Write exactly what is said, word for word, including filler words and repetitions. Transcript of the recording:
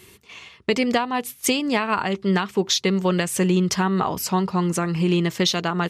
Mit dem damals zehn Jahre alten Nachwuchsstimmwunder Celine Tam aus Hongkong sang Helene Fischer damals